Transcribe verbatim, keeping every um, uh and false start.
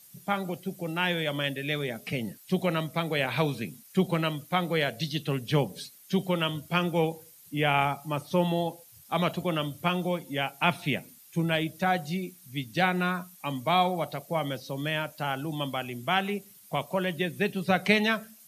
Mpango tuko nayo ya maendeleo ya Kenya. Tuko na mpango ya housing, tuko na mpango ya digital jobs, tuko na mpango ya masomo ama tuko na mpango ya afya. Tunahitaji vijana ambao watakuwa wamesomea taaluma mbalimbali kwa colleges zetu za Kenya